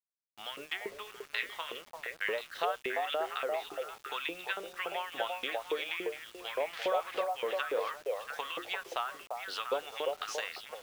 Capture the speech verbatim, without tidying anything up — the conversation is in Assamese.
মন্দিৰটো এখন ৰেখা দেউলা আৰু কলিংগান ক্ৰমৰ মন্দিৰ শৈলীৰ পৰম্পৰাগত পৰ্যায়ৰ খলতীয়া চাহ জগমোহন আছে।